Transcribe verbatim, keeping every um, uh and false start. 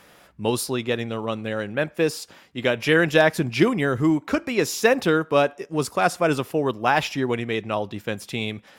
mostly getting the run there in Memphis. You got Jaren Jackson Junior, who could be a center, but was classified as a forward last year when he made an all-defense team.